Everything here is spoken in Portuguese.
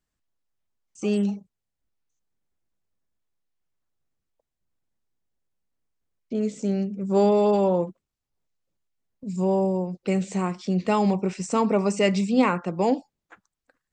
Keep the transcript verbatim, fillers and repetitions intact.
Sim, sim, sim. Vou, vou pensar aqui então uma profissão para você adivinhar, tá bom?